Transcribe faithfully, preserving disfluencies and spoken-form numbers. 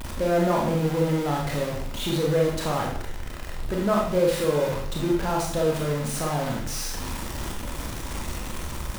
There are not many women like her. She's a rare type, but not therefore to be passed over in silence.